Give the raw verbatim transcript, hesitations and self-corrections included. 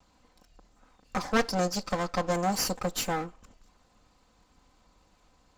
охота на дикого кабана сикача.